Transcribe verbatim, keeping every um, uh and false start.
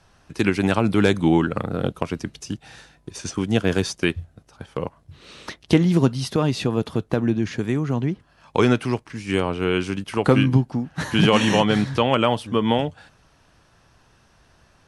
C'était le général de la Gaule hein, quand j'étais petit. Et ce souvenir est resté très fort. Quel livre d'histoire est sur votre table de chevet aujourd'hui ? Oh, il y en a toujours plusieurs. Je, je lis toujours Comme plus, beaucoup. plusieurs livres en même temps. Là, en ce moment,